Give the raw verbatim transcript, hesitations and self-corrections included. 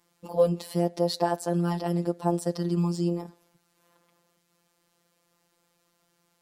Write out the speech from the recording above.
Grund fährt der Staatsanwalt eine gepanzerte Limousine.